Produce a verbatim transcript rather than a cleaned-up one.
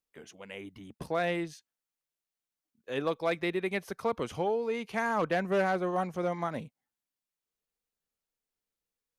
Because when A D plays, they look like they did against the Clippers. Holy cow, Denver has a run for their money.